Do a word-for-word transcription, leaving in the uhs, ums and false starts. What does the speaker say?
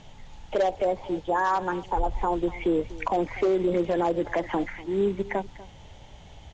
Trata-se já uma instalação desse Conselho Regional de Educação Física.